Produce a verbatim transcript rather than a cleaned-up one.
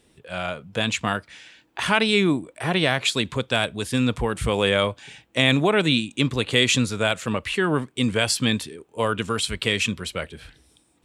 uh, benchmark. How do you how do you actually put that within the portfolio, and what are the implications of that from a pure investment or diversification perspective?